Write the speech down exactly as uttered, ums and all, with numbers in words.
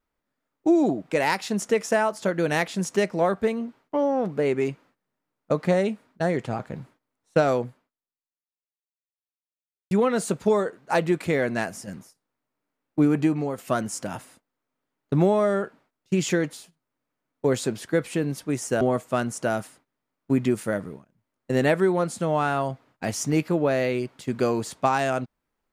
Ooh, get action sticks out. Start doing action stick LARPing. Oh, baby. Okay, now you're talking. So, if you want to support, I do care in that sense. We would do more fun stuff. The more t-shirts or subscriptions we sell, more fun stuff we do for everyone. And then every once in a while, I sneak away to go spy on